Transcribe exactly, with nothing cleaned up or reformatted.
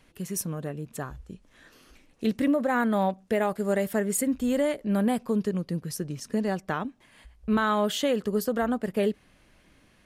che si sono realizzati. Il primo brano però che vorrei farvi sentire non è contenuto in questo disco in realtà, ma ho scelto questo brano perché è il